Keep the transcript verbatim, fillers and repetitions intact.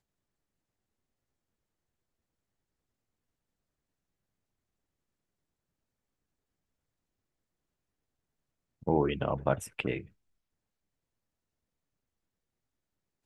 Uy, no, parce, que